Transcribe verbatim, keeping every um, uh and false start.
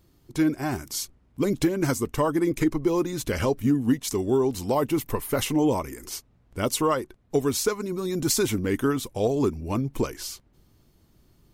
LinkedIn ads. LinkedIn has the targeting capabilities to help you reach the world's largest professional audience. That's right. Over seventy million decision makers all in one place.